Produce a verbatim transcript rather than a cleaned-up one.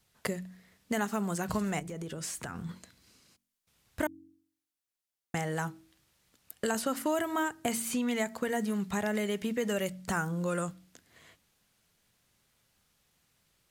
nella famosa commedia di Rostand. Lamella. La sua forma è simile a quella di un parallelepipedo rettangolo.